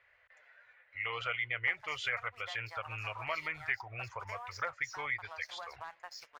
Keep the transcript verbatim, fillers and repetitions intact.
Los alineamientos se representan normalmente con un formato gráfico y de texto.